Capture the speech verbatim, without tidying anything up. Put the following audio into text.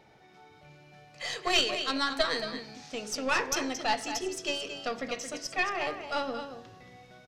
Wait, Wait I'm not I'm done. done. Thanks for watching the Classy Teamskate. Don't forget to subscribe. Oh.